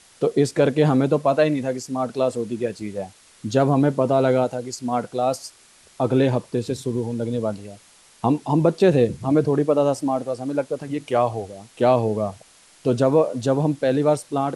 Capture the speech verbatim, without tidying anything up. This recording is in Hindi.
तो इस करके हमें तो पता ही नहीं था कि स्मार्ट क्लास होती क्या चीज़ है। जब हमें पता लगा था कि स्मार्ट क्लास अगले हफ्ते से शुरू होने लगने वाली है, हम हम बच्चे थे, हमें थोड़ी पता था स्मार्ट क्लास, हमें लगता था ये क्या होगा क्या होगा। तो जब जब हम पहली बार स्मार्ट